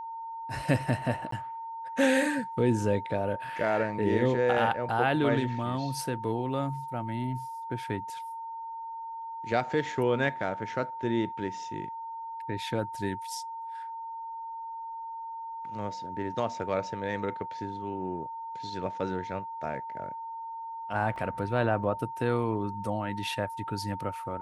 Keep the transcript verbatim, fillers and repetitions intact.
Pois é, cara. Caranguejo Eu, é, a- é um pouco alho, mais limão, difícil. cebola, pra mim, perfeito. Já fechou, né, cara? Fechou a tríplice. Fechou a tríplice. Nossa, beleza. Nossa, agora você me lembrou que eu preciso, preciso ir lá fazer o jantar, cara. Ah, cara, pois vai lá, bota teu dom aí de chefe de cozinha pra fora.